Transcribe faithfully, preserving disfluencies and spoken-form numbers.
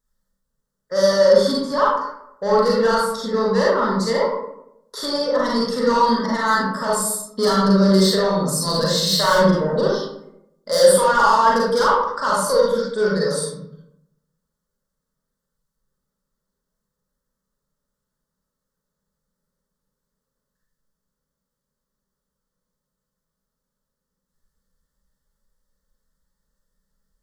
Ee, hit yap. Orada biraz kilo ver önce. Ki hani kilon hemen kas bir anda böyle şey olmasın. O da şişer gibi olur. Ee, sonra ağırlık yap. Kası oturttur diyorsun.